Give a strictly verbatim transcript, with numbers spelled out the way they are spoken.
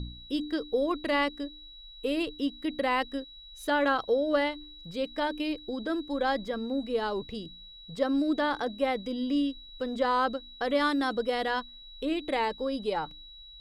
इक ओह् ट्रैक एह् इक ट्रैक साढ़ा ओह् ऐ जेह्का के उधमपुरा जम्मू गेआ उठी जम्मू दा अग्गै दिल्ली पंजाब हरियाणा बगैरा एह् ट्रैक होई गेआ।